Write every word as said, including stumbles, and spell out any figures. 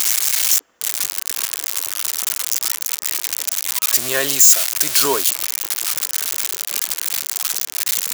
Ты не Алиса, ты Джой.